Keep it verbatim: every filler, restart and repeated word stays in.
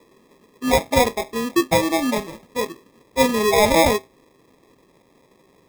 La puerta principal del monasterio, en el lado oeste.